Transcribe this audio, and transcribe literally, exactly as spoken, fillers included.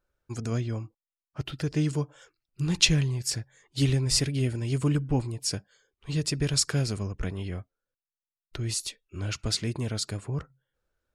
Вдвоем. А тут это его начальница, Елена Сергеевна, его любовница. Ну, я тебе рассказывала про нее. То есть наш последний разговор?